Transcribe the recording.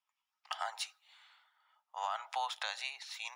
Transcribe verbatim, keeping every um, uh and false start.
हाँ जी, one post है जी, scene